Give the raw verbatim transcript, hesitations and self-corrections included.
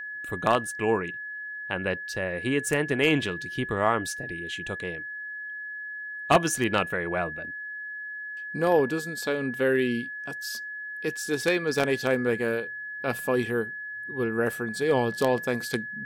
for God's glory, and that uh, he had sent an angel to keep her arm steady as she took aim. Obviously not very well, then. No, it doesn't sound very... That's, it's the same as any time like a, a fighter will reference, oh, it's all thanks to